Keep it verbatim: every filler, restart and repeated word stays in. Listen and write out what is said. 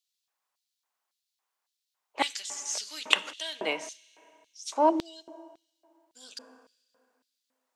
なんかすごい極端です。そういう、なんか